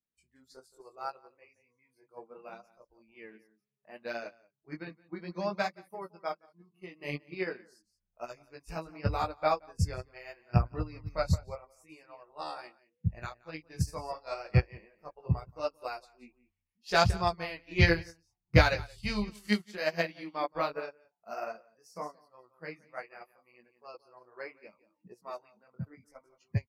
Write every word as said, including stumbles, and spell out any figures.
introduced us to a lot of amazing music over the last couple of years. And uh, we've been we've been going back and forth about this new kid named Ears. Uh, he's been telling me a lot about this young man, and I'm really impressed with what I'm seeing online. And I played this song uh, in, in a couple of my clubs last week. Shout out to my man Ears. Got a huge future ahead of you, my brother. Uh, this song is going crazy right now for me in the clubs and on the radio. It's my lead number three. Tell me what you think.